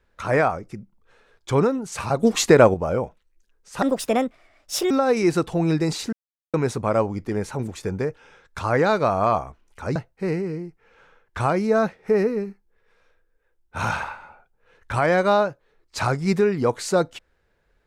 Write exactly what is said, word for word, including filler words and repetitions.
가야 이렇게 저는 삼국시대라고 봐요. 삼국시대는 신라에서 통일된 신라에서 바라보기 때문에 삼국시대인데 가야가 가야해 가야해 아, 가야가 자기들 역사